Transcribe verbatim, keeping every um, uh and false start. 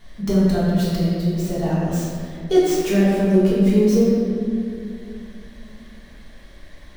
"Don't understand you," said Alice. "It's dreadfully confusing.